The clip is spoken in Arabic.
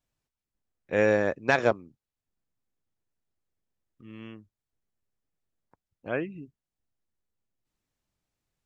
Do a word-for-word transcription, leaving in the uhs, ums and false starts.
آه نغم. مم. اي.